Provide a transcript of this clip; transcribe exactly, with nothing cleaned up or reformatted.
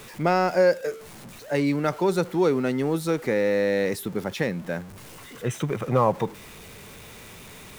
Ma eh, hai una cosa tu, hai una news che è stupefacente. È stupefacente. No, po